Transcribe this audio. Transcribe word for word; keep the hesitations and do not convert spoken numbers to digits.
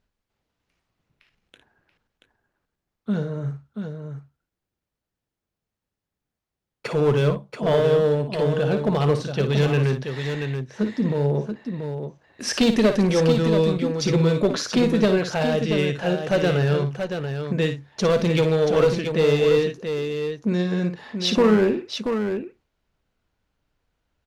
응, 응. 겨울에요? 어, 겨울에 할 거 많았었죠. 그전에는, 서- 뭐, 스케이트 같은 경우도 지금은 꼭 스케이트장을 가야지 타, 타잖아요. 근데 저 같은 경우 어렸을 때는 시골,